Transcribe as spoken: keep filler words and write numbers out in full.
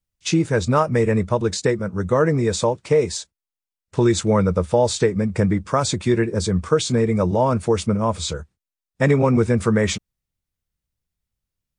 Chief has not made any public statement regarding the assault case. Police warn that the false statement can be prosecuted as impersonating a law enforcement officer. Anyone with information